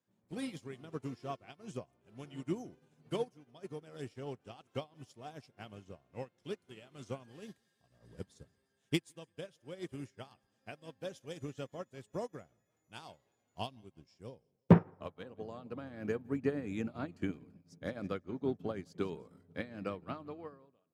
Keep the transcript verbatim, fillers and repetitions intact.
Please remember to shop Amazon, and when you do, go to mike o'meara show dot com slash Amazon or click the Amazon link on our website. It's the best way to shop and the best way to support this program. Now, on with the show. Available on demand every day in iTunes and the Google Play Store and around the world.